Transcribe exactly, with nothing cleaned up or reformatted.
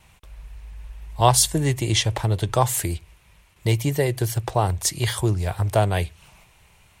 Os fyddi di eisiau paned o goffi, wnei di ddeud wrth y plant i chwilio amdana i.